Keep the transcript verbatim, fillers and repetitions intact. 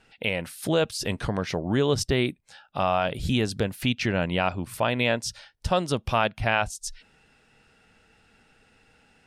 and flips and commercial real estate. Uh, he has been featured on Yahoo Finance, tons of podcasts.